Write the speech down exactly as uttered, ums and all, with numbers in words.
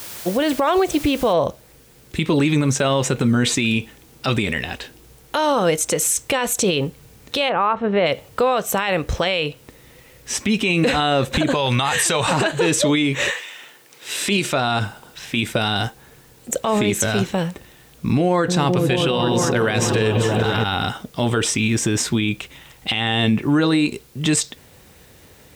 What is wrong with you people? People leaving themselves at the mercy of the internet. Oh, it's disgusting. Get off of it. Go outside and play. Speaking of people not so hot this week, FIFA, FIFA, It's always FIFA. FIFA. More top Ooh, officials Lord, Lord, arrested Lord, Lord, Lord. Uh, overseas this week. And really just